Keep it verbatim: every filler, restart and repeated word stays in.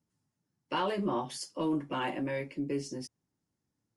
Ballymoss owned by American business.